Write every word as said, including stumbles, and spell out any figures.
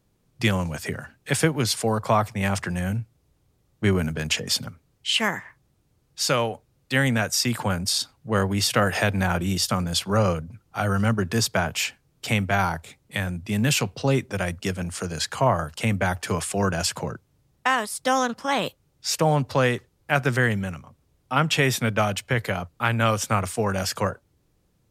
dealing with here. If it was four o'clock in the afternoon, we wouldn't have been chasing him. Sure. So during that sequence where we start heading out east on this road, I remember dispatch came back and the initial plate that I'd given for this car came back to a Ford Escort. Oh, stolen plate. Stolen plate at the very minimum. I'm chasing a Dodge pickup. I know it's not a Ford Escort.